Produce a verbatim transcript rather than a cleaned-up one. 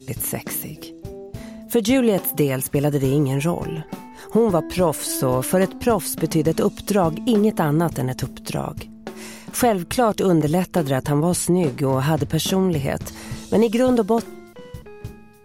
lite sexig. För Juliettes del spelade det ingen roll. Hon var proffs och för ett proffs betydde ett uppdrag inget annat än ett uppdrag. Självklart underlättade det att han var snygg och hade personlighet, men i grund och botten